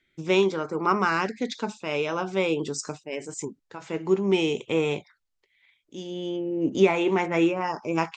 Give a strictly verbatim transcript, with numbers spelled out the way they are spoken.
Vende, ela tem uma marca de café e ela vende os cafés, assim, café gourmet, é. E, e aí, mas aí é, é